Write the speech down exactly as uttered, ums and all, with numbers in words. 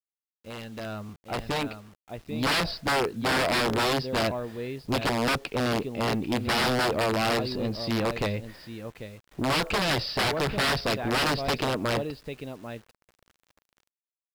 And um, I think um, I think yes, there there are ways there that are ways we can look and, can and look evaluate our lives and see okay, and see okay, what can I sacrifice? Like what is taking up my what is taking up my